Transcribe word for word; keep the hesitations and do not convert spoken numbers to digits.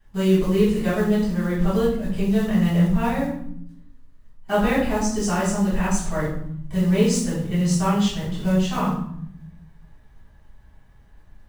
Will you believe the government of a republic, a kingdom, and an empire? Albert cast his eyes on the passport, then raised them in astonishment to Beauchamp.